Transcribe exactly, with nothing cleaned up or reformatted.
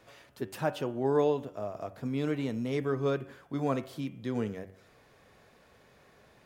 to touch a world, a community, a neighborhood, we want to keep doing it.